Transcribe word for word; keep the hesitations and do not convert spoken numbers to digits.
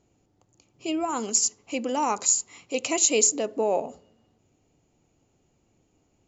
He runs, he blocks, he catches the ball.